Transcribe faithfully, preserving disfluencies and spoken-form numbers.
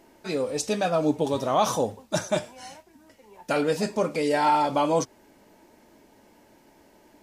Este me ha dado muy poco trabajo. Tal vez es porque ya vamos...